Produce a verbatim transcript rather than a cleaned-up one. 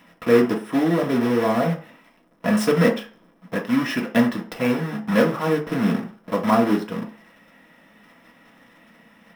played the fool under your eye, and submit that you should entertain no high opinion of my wisdom.